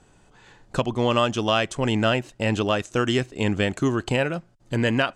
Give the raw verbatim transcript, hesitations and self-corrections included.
Couple going on July twenty-ninth and July thirtieth in Vancouver, Canada. And then not